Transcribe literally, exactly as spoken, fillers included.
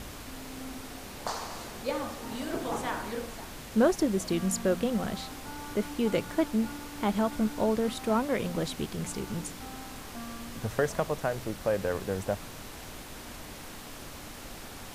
Yeah, beautiful sound, beautiful sound. Most of the students spoke English. The few that couldn't had help from older, stronger English-speaking students. The first couple times we played, there, there was definitely